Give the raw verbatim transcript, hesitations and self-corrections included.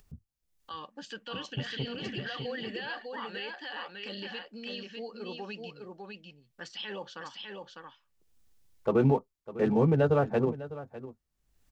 اه بس اضطريت في الاخر اضطريت اجيب لها كل ده، وعملتها كلفتني فوق أربعمية جنيه، بس حلوه بصراحه، بس حلوه بصراحه. طب الم... المهم انها طلعت حلوه.